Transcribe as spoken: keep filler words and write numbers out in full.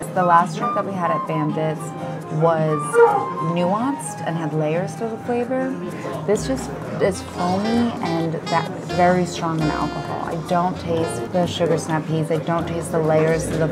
The last drink that we had at Bandits was nuanced and had layers to the flavor. This just is foamy and that very strong in alcohol. I don't taste the sugar snap peas. I don't taste the layers to the